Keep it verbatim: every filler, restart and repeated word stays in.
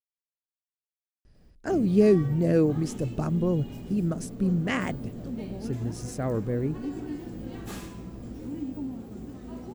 "Oh, you know, Mister Bumble, he must be mad," said Missus Sowerberry.